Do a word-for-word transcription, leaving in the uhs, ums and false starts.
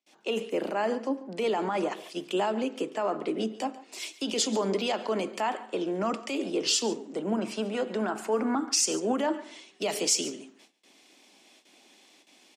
el cerrado de la malla ciclable que estaba prevista y que supondría conectar el norte y el sur del municipio de una forma segura y accesible.